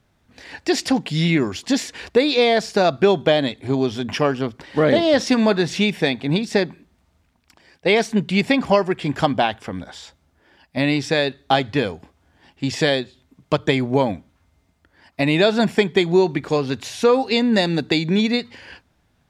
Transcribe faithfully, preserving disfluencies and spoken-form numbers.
This took years. Just they asked uh, Bill Bennett, who was in charge of. Right. They asked him, "What does he think?" And he said, "They asked him, do you think Harvard can come back from this?" And he said, "I do." He said, "But they won't." And he doesn't think they will because it's so in them that they need it